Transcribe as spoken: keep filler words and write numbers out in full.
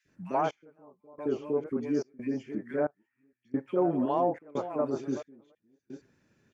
basta a pessoa podia se identificar de tão mal que ela estava se sentindo.